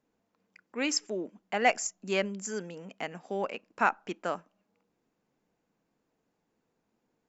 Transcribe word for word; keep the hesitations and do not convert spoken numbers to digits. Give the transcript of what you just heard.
Grace Fu, Alex Yam Ziming and Ho Yuen Peter